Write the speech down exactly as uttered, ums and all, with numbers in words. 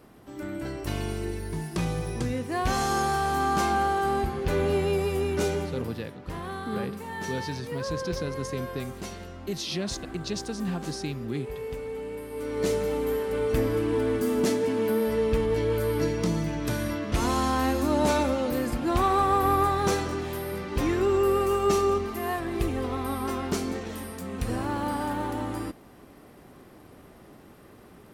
Sir हो जाएगा काम, right? Versus if my sister says the same thing, it's just it just doesn't have the same weight.